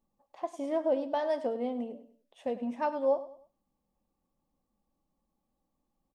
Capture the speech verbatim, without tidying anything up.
它其实和一般的酒店里水平差不多。